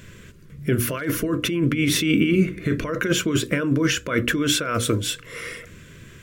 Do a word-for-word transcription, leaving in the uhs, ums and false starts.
In five fourteen B C E, Hipparchus was ambushed by two assassins.